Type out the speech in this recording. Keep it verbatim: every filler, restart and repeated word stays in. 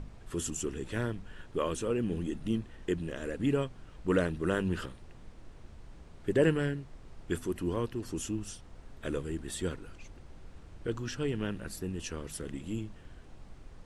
فصوص الحکم و آثار محی الدین ابن عربی را بلند بلند می‌خواند. پدر من به فتوحات و فصوص علاقه بسیار داشت و گوشهای من از سن چهار سالگی